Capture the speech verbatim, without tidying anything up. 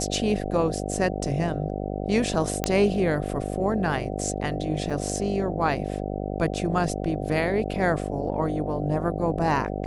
forest's chief ghost said to him, "You shall stay here for four nights, and you shall see your wife, but you must be very careful or you will never go back."